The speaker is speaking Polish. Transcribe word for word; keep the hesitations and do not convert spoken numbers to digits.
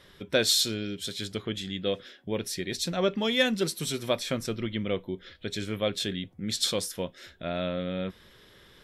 też y, przecież dochodzili do World Series, czy nawet moi Angels, którzy w dwa tysiące drugim roku przecież wywalczyli mistrzostwo. E,